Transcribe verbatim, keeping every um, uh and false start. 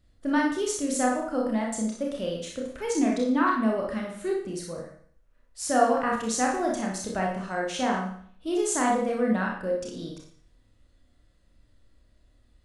The monkeys threw several coconuts into the cage, but the prisoner did not know what kind of fruit these were. So, after several attempts to bite the hard shell, he decided they were not good to eat.